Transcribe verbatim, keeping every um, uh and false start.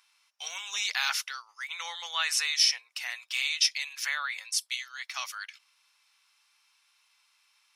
Only after renormalization can gauge invariance be recovered.